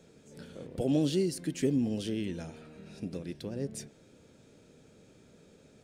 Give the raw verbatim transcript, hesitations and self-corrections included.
Pour manger, est-ce que tu aimes manger là, dans les toilettes?